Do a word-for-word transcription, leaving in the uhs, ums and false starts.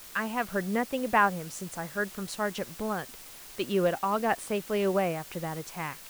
I have heard nothing about him since I heard from Sergeant Blunt that you had all got safely away after that attack.